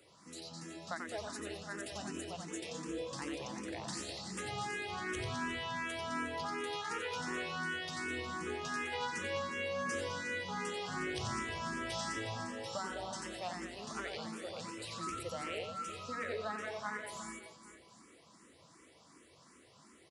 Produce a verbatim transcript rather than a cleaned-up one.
Frontal today, here at Remember Hearts.